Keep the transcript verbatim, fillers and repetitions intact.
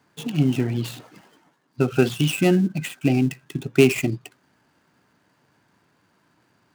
Injuries, the physician explained to the patient.